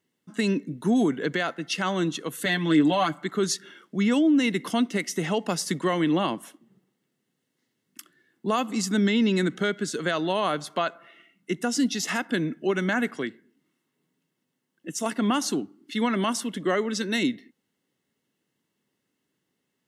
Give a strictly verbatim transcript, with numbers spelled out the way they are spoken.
something good about the challenge of family life, because we all need a context to help us to grow in love. Love is the meaning and the purpose of our lives, but it doesn't just happen automatically. It's like a muscle. If you want a muscle to grow, what does it need?